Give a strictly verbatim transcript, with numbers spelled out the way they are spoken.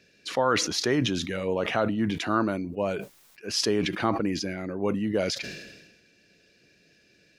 As far as the stages go, like how do you determine what a stage a company's in, or what do you guys